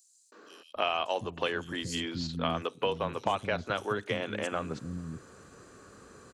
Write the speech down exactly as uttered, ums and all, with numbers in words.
uh, all the player previews on the both on the podcast network and and on the